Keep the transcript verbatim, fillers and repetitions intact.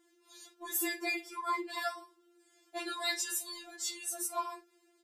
We say thank you right now, in the righteous name of Jesus, Lord.